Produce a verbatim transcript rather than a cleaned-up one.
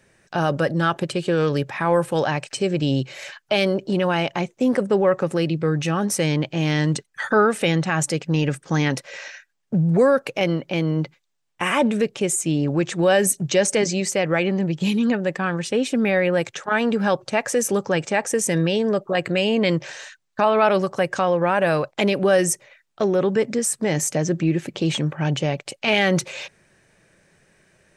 uh, but not particularly powerful activity. And, you know, I, I think of the work of Lady Bird Johnson and her fantastic native plant work and, and advocacy, which was, just as you said right in the beginning of the conversation, Mary, like trying to help Texas look like Texas and Maine look like Maine and Colorado look like Colorado. And it was a little bit dismissed as a beautification project. And